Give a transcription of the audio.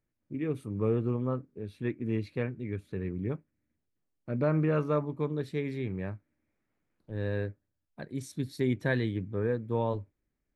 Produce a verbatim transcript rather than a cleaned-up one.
Biliyorsun böyle durumlar e, sürekli değişkenlik de gösterebiliyor. Ha, ben biraz daha bu konuda şeyciyim ya. Ee, hani İsviçre, İtalya gibi böyle doğal.